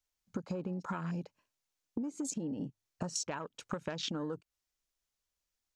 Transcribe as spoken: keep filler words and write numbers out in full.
deprecating pride. Missus Heaney, a stout professional look